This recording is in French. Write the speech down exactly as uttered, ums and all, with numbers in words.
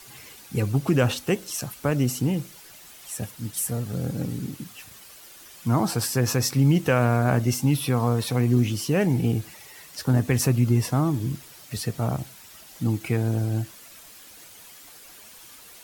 Il y a beaucoup d'architectes qui savent pas dessiner, qui savent, qui savent. Euh, non, ça, ça, ça se limite à, à dessiner sur sur les logiciels, mais est-ce qu'on appelle ça du dessin? Je sais pas. Donc, euh,